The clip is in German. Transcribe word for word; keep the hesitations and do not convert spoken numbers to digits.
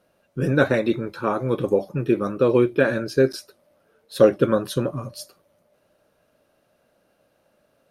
Wenn nach einigen Tagen oder Wochen die Wanderröte einsetzt, sollte man zum Arzt.